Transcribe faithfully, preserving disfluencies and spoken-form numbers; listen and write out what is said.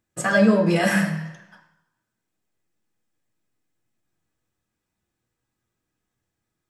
家的右边。